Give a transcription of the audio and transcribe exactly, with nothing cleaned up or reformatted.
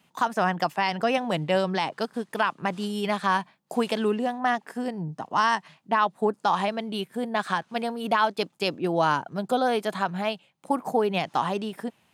ความสัมพันธ์กับแฟนก็ยังเหมือนเดิมแหละก็คือกลับมาดีนะคะคุยกันรู้เรื่องมากขึ้นแต่ว่าดาวพุธต่อให้มันดีขึ้นนะคะมันยังมีดาวเจ็บๆอยู่อ่ะมันก็เลยจะทำให้พูดคุยเนี่ยต่อให้ดีขึ้น